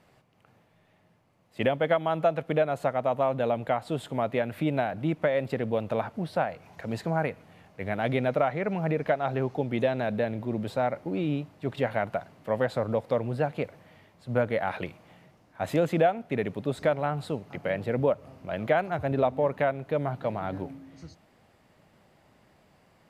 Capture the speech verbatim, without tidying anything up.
Sidang P K mantan terpidana Saka Tatal dalam kasus kematian Vina di P N Cirebon telah usai Kamis kemarin dengan agenda terakhir menghadirkan ahli hukum pidana dan guru besar U I Yogyakarta, Profesor Doktor Muzakir, sebagai ahli. Hasil sidang tidak diputuskan langsung di P N Cirebon, melainkan akan dilaporkan ke Mahkamah Agung.